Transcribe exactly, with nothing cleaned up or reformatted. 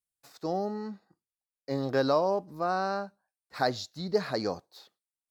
هفتم، انقلاب و تجدید حیات.